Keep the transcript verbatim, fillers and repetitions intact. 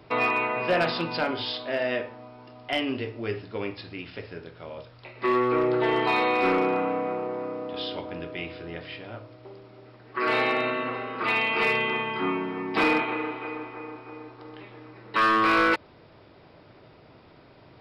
Then I sometimes uh, end it with going to the fifth of the chord. Just swapping the B for the F sharp.